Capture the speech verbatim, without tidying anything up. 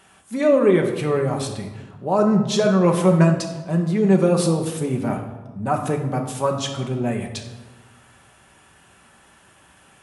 Fury of curiosity, one general ferment and universal fever. Nothing but fudge could allay it.